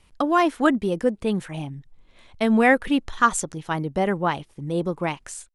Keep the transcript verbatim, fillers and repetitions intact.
A wife would be a good thing for him. And where could he possibly find a better wife than Mabel Grex?